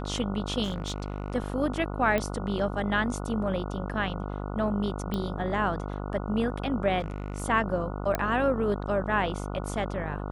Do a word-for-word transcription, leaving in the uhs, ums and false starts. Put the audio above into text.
should be changed. The food requires to be of a non-stimulating kind, no meat being allowed, but milk and bread, sago or arrowroot or rice, et cetera.